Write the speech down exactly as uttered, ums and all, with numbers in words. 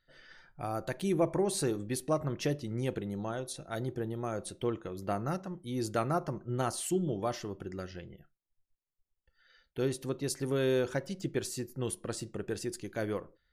Такие вопросы в бесплатном чате не принимаются. Они принимаются только с донатом и с донатом на сумму вашего предложения. То есть вот если вы хотите перси... ну, спросить про персидский ковер,